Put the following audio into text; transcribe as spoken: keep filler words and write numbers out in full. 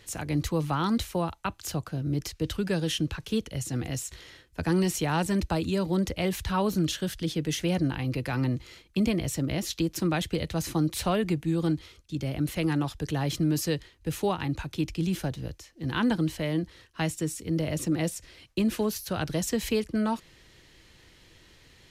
Die Agentur warnt vor Abzocke mit betrügerischen Paket-S M S. Vergangenes Jahr sind bei ihr rund elftausend schriftliche Beschwerden eingegangen. In den S M S steht zum Beispiel etwas von Zollgebühren, die der Empfänger noch begleichen müsse, bevor ein Paket geliefert wird. In anderen Fällen heißt es in der S M S, Infos zur Adresse fehlten noch.